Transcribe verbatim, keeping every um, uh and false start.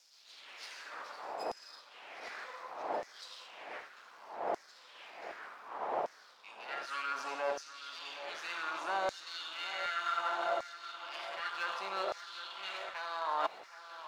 زلزلت